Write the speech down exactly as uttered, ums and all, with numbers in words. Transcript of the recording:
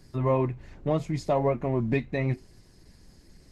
the road once we start working with big things.